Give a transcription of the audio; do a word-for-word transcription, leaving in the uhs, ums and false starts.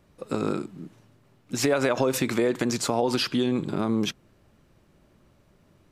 äh, sehr, sehr häufig wählt, wenn sie zu Hause spielen. Ähm, ich